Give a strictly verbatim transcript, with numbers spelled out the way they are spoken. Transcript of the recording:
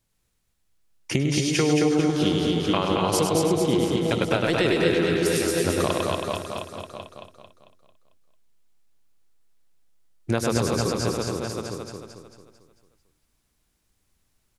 錦糸町付近、あの、あそこ付近、なんか大体で大丈夫です。なんか、なさそうそうそうそうそうそうそう。